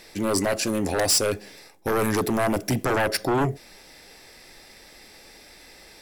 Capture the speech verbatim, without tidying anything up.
Značením v hlase hovorím, že tu máme typovačku.